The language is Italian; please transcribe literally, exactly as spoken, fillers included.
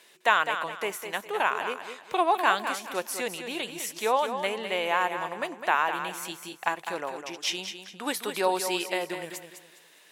Nei contesti naturali provoca anche situazioni di rischio nelle aree monumentali, nei siti archeologici. Due studiosi eh,